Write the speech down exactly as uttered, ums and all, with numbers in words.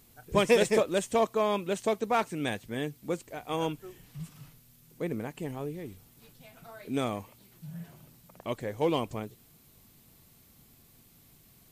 Punch. Let's talk. Let's talk. Um. Let's talk the boxing match, man. What's um. Wait a minute. I can't hardly hear you. You can't. All right. No. Okay. Hold on, Punch.